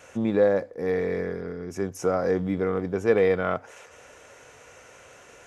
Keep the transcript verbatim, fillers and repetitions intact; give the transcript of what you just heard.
simile, eh, senza e vivere una vita serena.